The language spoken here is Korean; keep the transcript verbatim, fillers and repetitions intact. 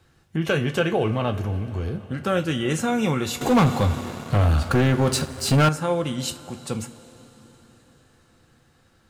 일단 일자리가 얼마나 늘어온 거예요? 일단 이제 예상이 원래 십구만 건. 아. 그리고 자, 지난 사월이 이십구 점 사